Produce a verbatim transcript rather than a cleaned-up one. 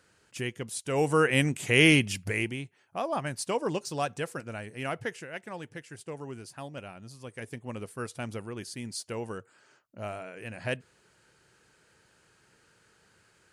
Jacob Stover in Cage, baby. Oh, wow, man, Stover looks a lot different than I, you know, I picture, I can only picture Stover with his helmet on. This is like, I think one of the first times I've really seen Stover uh, in a head.